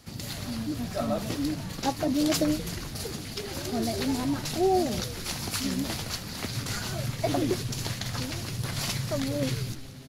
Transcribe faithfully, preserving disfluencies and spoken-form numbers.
Apa dia tuh? Bolehin mamaku. Kamu